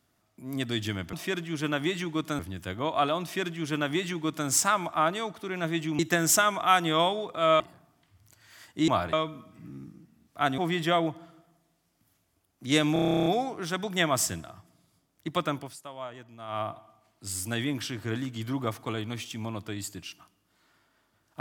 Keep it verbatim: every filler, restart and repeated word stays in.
Nie dojdziemy. On twierdził, że nawiedził go ten, nie tego, ale on twierdził, że nawiedził go ten sam anioł, który nawiedził i ten sam anioł e, i Marii. E, anioł powiedział jemu, że Bóg nie ma syna. I potem powstała jedna z największych religii, druga w kolejności monoteistyczna.